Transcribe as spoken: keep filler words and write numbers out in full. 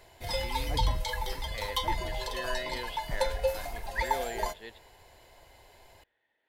It's a mysterious area. It really is. It's